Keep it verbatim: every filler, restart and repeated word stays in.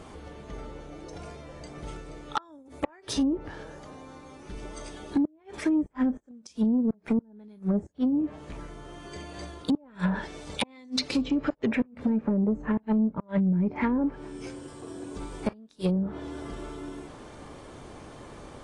Oh, barkeep, may I please have some tea with lemon and whiskey? Yeah, and could you put the drink my friend is having on my tab? Thank you.